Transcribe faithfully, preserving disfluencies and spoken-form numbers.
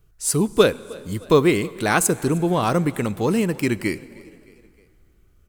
Super! இப்பவே கிளாஸ திரும்பவும் ஆரம்பிக்கணும் போல எனக்கு இருக்கு.